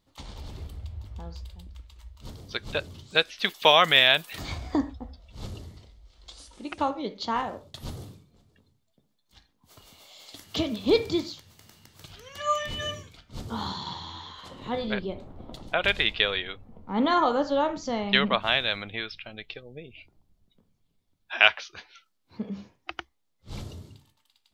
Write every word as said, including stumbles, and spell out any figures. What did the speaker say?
How's that? It's like, that, that's too far, man. What do you call me, a child? Can hit this. How did he get? How did he kill you? I know, that's what I'm saying. You were behind him and he was trying to kill me. Hacks.